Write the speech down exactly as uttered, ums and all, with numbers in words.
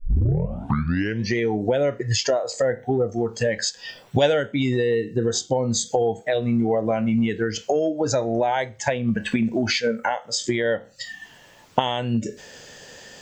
the M J O, whether it be the stratospheric polar vortex, whether it be the, the response of El Nino or La Nina, there's always a lag time between ocean and atmosphere. And